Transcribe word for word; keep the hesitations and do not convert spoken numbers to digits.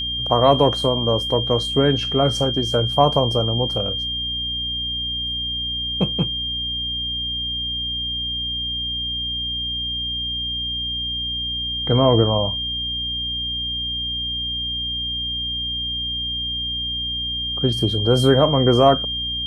Paradoxon, dass Doktor Strange gleichzeitig sein Vater und seine Mutter ist. Genau, genau. Richtig. Und deswegen hat man gesagt,